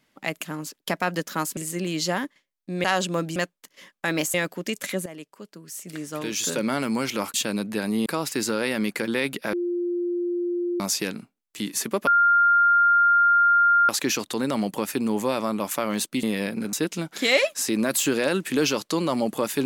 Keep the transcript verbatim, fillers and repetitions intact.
être trans- capable de transmettre les gens, mais je mobile mettre un message, un côté très à l'écoute aussi des autres. Là, justement, là, moi, je leur à notre dernier casse les oreilles à mes collègues à potentiel. Puis c'est pas parce que je suis retourné dans mon profil Nova avant de leur faire un speech euh, notre site. Là. Okay. C'est naturel. Puis là, je retourne dans mon profil